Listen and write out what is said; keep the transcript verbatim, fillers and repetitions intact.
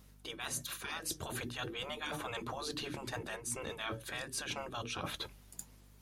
Die Westpfalz profitiert weniger von den positiven Tendenzen in der pfälzischen Wirtschaft.